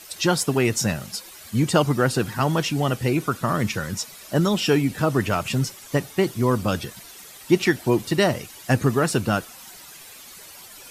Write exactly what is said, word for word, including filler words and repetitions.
just the way it sounds. You tell Progressive how much you want to pay for car insurance, and they'll show you coverage options that fit your budget. Get your quote today at Progressive dot com.